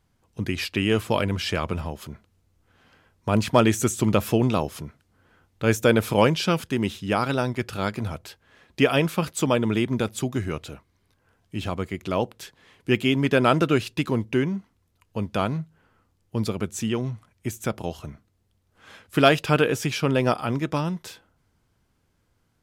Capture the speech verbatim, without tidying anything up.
und ich stehe vor einem Scherbenhaufen. Manchmal ist es zum Davonlaufen. Da ist eine Freundschaft, die mich jahrelang getragen hat, die einfach zu meinem Leben dazugehörte. Ich habe geglaubt, wir gehen miteinander durch dick und dünn, und dann, unsere Beziehung ist zerbrochen. Vielleicht hatte es sich schon länger angebahnt.